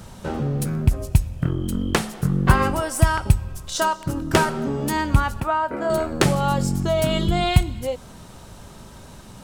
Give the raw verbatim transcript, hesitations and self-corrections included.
I was out chopping cotton and my brother was bailing.